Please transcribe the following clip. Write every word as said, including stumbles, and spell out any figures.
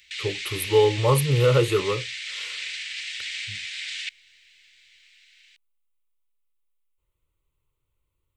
Çok tuzlu olmaz mı ya acaba?